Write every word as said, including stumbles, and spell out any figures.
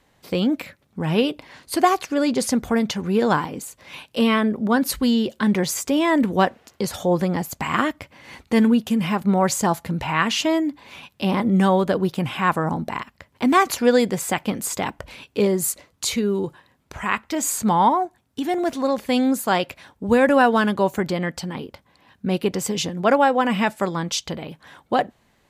think, right? So that's really just important to realize. And once we understand what is holding us back, then we can have more self-compassion and know that we can have our own back. And that's really the second step, is to practice small, even with little things like, where do I want to go for dinner tonight? Make a decision. What do I want to have for lunch today? What